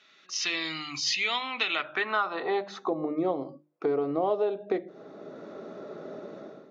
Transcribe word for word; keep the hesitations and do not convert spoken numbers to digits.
exención de la pena de excomunión, pero no del pecado.